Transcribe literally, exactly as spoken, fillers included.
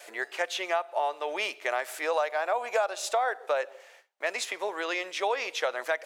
and you're catching up on the week. And I feel like, I know we got to start, but man, these people really enjoy each other. In fact,